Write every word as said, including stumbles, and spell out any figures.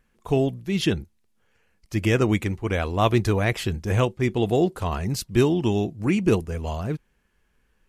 called Vision. Together we can put our love into action to help people of all kinds build or rebuild their lives.